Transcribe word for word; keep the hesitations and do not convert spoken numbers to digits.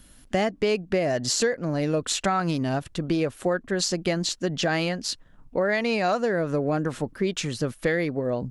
That big bed certainly looks strong enough to be a fortress against the giants or any other of the wonderful creatures of Fairy World.